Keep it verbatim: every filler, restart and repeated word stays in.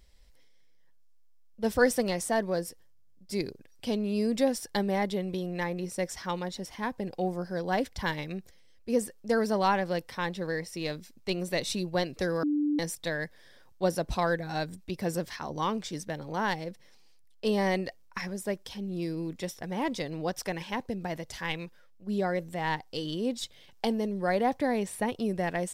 the first thing I said was, dude, can you just imagine being ninety-six, how much has happened over her lifetime? Because there was a lot of like controversy of things that she went through or missed or was a part of because of how long she's been alive. And I was like, can you just imagine what's going to happen by the time we are that age? And then right after I sent you that, I